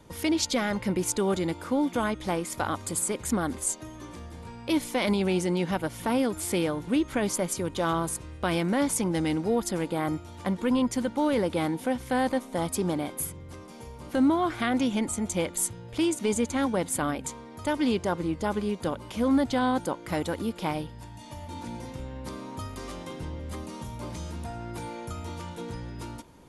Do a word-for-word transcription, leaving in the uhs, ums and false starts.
Finished jam can be stored in a cool, dry place for up to six months. If for any reason you have a failed seal, reprocess your jars by immersing them in water again and bringing to the boil again for a further thirty minutes. For more handy hints and tips, please visit our website w w w dot kilner jar dot co dot u k.